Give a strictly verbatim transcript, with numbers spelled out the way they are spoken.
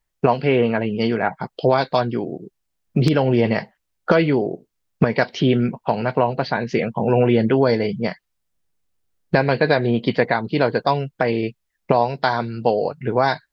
ร้องเพลงอะไรอย่างเงี้ยอยู่แล้วครับเพราะว่าตอนอยู่ที่โรงเรียนเนี่ยก็อยู่เหมือนกับทีมของนักร้องประสานเสียงของโรงเรียนด้วยอะไรอย่างเงี้ยแล้วมันก็จะมีกิจกรรมที่เราจะต้องไปร้องตามโบสถ์หรือว่า